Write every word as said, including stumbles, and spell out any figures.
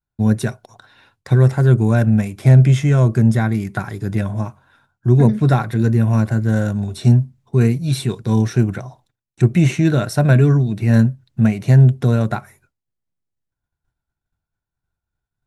跟我讲过，他说他在国外每天必须要跟家里打一个电话，如果不嗯，打这个电话，他的母亲会一宿都睡不着，就必须的，三百六十五天每天都要打一个。